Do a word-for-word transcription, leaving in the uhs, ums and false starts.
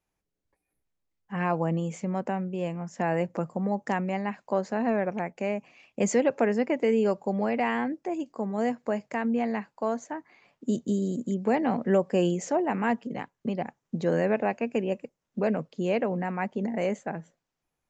Ah, buenísimo también, o sea, después cómo cambian las cosas, de verdad que eso es lo, por eso es que te digo, cómo era antes y cómo después cambian las cosas y, y, y bueno, lo que hizo la máquina, mira, yo de verdad que quería que, bueno, quiero una máquina de esas.